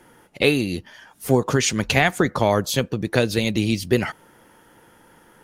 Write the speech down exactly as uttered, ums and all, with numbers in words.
a for Christian McCaffrey card simply because, Andy, he's been